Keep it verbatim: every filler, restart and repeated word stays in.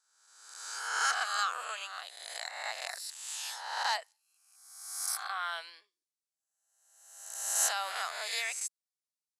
Um, so, no, you're